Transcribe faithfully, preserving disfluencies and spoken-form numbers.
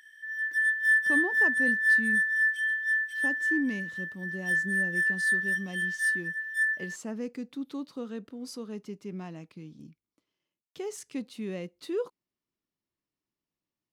« Comment t'appelles-tu »« Fatimé » répondait Aznir avec un sourire malicieux. Elle savait que toute autre réponse aurait été mal accueillie. « Qu'est-ce que tu es, turc »